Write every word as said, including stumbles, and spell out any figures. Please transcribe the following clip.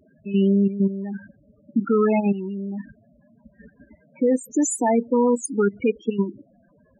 green, grain. His disciples were picking